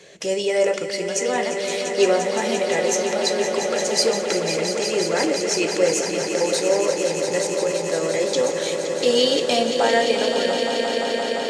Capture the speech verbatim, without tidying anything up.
qué día de la próxima semana y vamos a generar ese espacio de conversación primero individual, es decir, pues mi esposo, eh, la psicoorientadora y yo, y en paralelo con los